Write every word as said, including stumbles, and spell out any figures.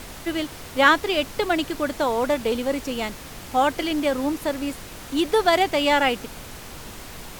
ഒടുവിൽ രാത്രി എട്ട് മണിക്ക് കൊടുത്ത ഓർഡർ ഡെലിവറി ചെയ്യാൻ ഹോട്ടലിന്റെ റൂം സർവീസ് ഇതുവരെ തയ്യാറായിട്ടില്ല.